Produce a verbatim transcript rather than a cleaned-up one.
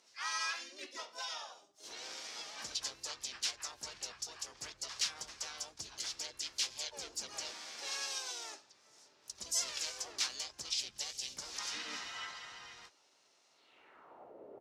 I need your ball. Put your fucking head off of the Puerto Rico pound down. Get this ready for heaven to go. Pussy get on my lap, push it back and go.